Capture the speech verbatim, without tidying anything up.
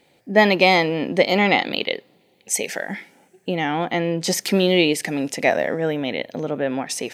then again, the internet made it safer, you know, and just communities coming together really made it a little bit more safe